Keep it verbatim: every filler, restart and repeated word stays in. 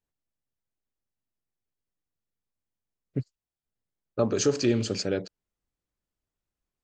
طب شفتي ايه مسلسلات؟